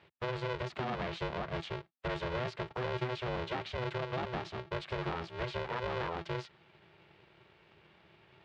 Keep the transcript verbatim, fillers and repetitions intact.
Losing discoloration or itching. There's a risk of unintentional injection into a blood vessel, which can cause vision abnormalities.